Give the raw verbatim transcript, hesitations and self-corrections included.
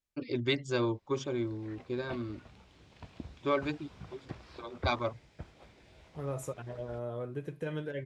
البيتزا والكشري وكده م- بتوع البيت ما بيحبوش بتوع بتاع بره. لا صح، آه، والدتي بتعمل